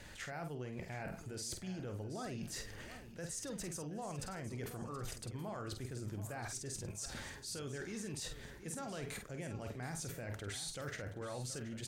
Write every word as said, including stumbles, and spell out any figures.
traveling at the speed of light, that still takes a long time to get from Earth to Mars because of the vast distance. So there isn't, it's not like, again, like Mass Effect or Star Trek, where all of a sudden you just